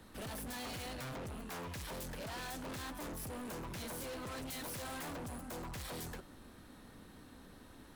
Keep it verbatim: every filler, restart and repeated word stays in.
Красная любовь, я одна танцую, мне сегодня все равно.